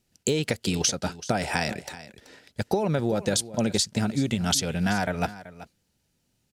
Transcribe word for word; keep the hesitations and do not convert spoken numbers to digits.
eikä kiusata tai häiritä. Ja kolmevuotias olikin sitten ihan ydinasioiden äärellä.